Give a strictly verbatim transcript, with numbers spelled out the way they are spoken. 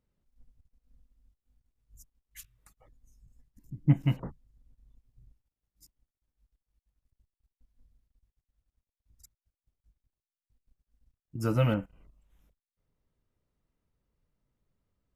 Exatamente.